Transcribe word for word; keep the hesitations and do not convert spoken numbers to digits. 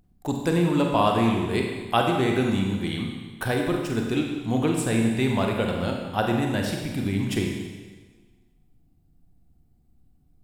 കുത്തനെയുള്ള പാതയിലൂടെ അതിവേഗം നീങ്ങുകയും ഖൈബർ ചുരത്തിൽ മുഗൾ സൈന്യത്തെ മറികടന്ന് അതിനെ നശിപ്പിക്കുകയും ചെയ്തു.